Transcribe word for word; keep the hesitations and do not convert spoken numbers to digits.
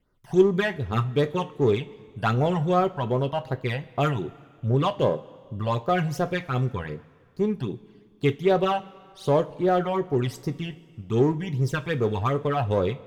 Full-back হাফবেকতকৈ ডাঙৰ হোৱাৰ প্ৰৱণতা থাকে আৰু মূলতঃ ব্লকাৰ হিচাপে কাম কৰে, কিন্তু কেতিয়াবা শ্বৰ্ট য়াৰ্ডৰ পৰিস্থিতিত দৌৰবিদ হিচাপে ব্যৱহাৰ কৰা হয়।